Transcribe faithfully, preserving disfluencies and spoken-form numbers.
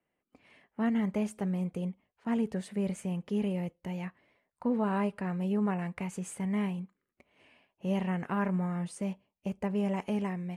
Vanhan testamentin valitusvirsien kirjoittaja kuvaa aikaamme Jumalan käsissä näin. Herran armoa on se, että vielä elämme,